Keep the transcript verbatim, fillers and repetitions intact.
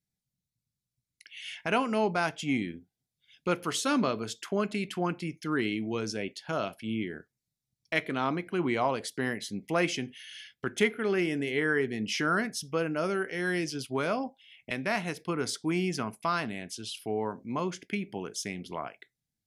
I don't know about you, but for some of us, twenty twenty-three was a tough year. Economically, we all experienced inflation, particularly in the area of insurance, but in other areas as well, and that has put a squeeze on finances for most people, it seems like.